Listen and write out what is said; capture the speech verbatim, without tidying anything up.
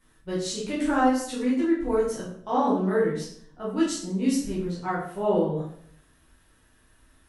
But she contrives to read the reports of all the murders, of which the newspapers are full.